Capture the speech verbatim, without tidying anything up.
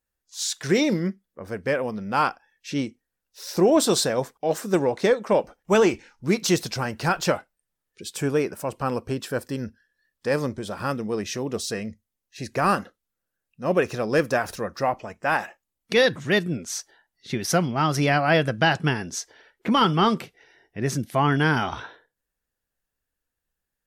Scream? I've had a better one than that. She throws herself off of the rocky outcrop. Willie reaches to try and catch her, but it's too late. The first panel of page fifteen. Devlin puts a hand on Willie's shoulder, saying, "She's gone. Nobody could have lived after a drop like that." "Good riddance. She was some lousy ally of the Batman's. Come on, Monk. It isn't far now."